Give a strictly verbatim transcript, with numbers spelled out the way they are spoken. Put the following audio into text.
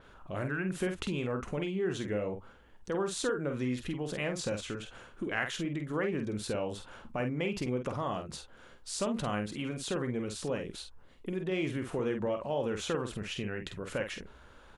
one hundred fifteen or twenty years ago, there were certain of these people's ancestors who actually degraded themselves by mating with the Hans, sometimes even serving them as slaves, in the days before they brought all their service machinery to perfection.